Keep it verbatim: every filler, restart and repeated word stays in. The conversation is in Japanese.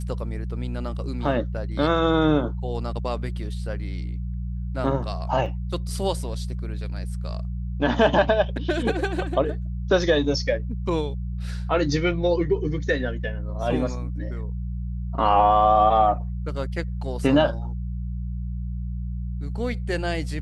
とか見るとみんななんか海行ったり、はい、こうなんかバーベキューしたりなんかちょっとそわそわしてくるじゃないですか。あれ確かに確かに。そうあれ自分も動、動きたいなみたいなのがありますもんね。ああ。だから結構その動いてない自分